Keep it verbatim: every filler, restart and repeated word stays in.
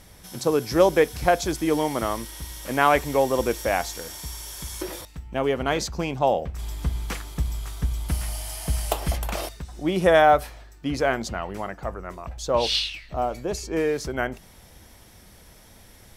until the drill bit catches the aluminum, and now I can go a little bit faster. Now we have a nice clean hole. We have these ends now. We want to cover them up. So uh, this is an end.